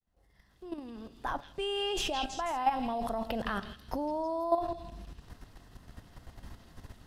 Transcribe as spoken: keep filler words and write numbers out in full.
Hmm, tapi siapa ya yang mau kerokin aku?